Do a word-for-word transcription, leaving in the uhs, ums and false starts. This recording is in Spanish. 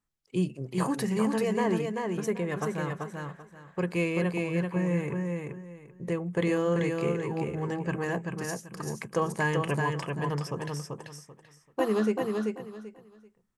Y, y justo ese día no había nadie, no sé qué había pasado, porque era como después de, de un periodo de que hubo una enfermedad, enfermedad, como que todos estaban en remoto, menos nosotros. Bueno, y básicamente,